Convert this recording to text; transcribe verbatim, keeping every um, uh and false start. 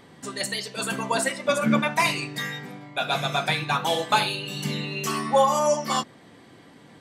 So destination meus amigos, vocês meus amigos, bem, bem, bem, bem, da mão, bem, uou,